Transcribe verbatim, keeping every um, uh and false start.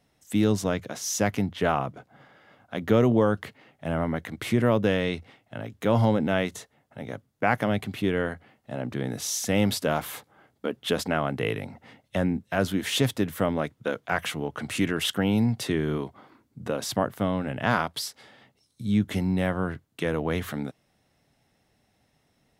feels like a second job. I go to work and I'm on my computer all day, and I go home at night and I get back on my computer and I'm doing the same stuff, but just now on dating. And as we've shifted from like the actual computer screen to the smartphone and apps, you can never get away from the